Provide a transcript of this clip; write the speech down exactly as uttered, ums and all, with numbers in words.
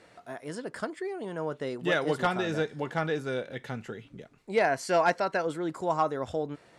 Uh, is it a country? I don't even know what they. What yeah, is Wakanda, Wakanda is a Wakanda is a, a country. Yeah. Yeah. So I thought that was really cool how they were holding